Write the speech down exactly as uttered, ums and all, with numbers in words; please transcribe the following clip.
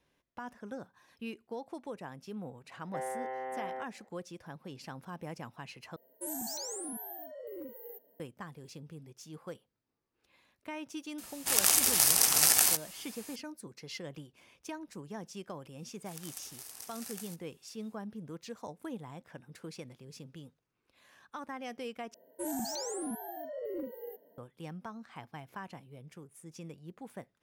巴特勒与国库部长吉姆·查莫斯在二十国集团会议上发表讲话时称，对大流行病的机会。该基金通过世界银行和世界卫生组织设立，将主要机构联系在一起，帮助应对新冠病毒之后未来可能出现的流行病。澳大利亚对该有联邦海外发展援助资金的一部分